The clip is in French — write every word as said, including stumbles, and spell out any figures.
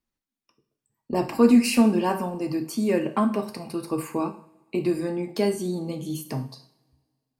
La production de lavande et de tilleul importante autrefois est devenue quasi inexistante.